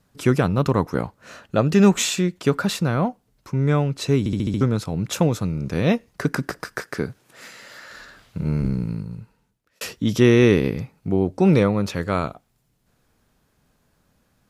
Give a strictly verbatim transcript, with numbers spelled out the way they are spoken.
기억이 안 나더라고요. 람디는 혹시 기억하시나요? 분명 제 읽으면서 엄청 웃었는데 크크크크크크. 음... 이게 뭐 꾹 내용은 제가